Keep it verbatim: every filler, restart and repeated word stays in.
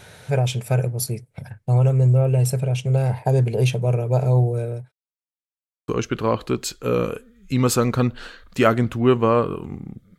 سافر عشان فرق بسيط، أو أنا من النوع اللي هيسافر عشان أنا حابب العيشة بره بقى و Für euch betrachtet, äh, immer sagen kann, die Agentur war